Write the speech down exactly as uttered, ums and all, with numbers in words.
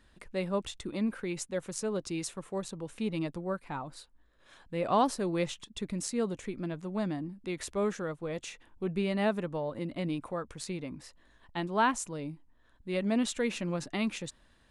They hoped to increase their facilities for forcible feeding at the workhouse. They also wished to conceal the treatment of the women, the exposure of which would be inevitable in any court proceedings. And lastly, the administration was anxious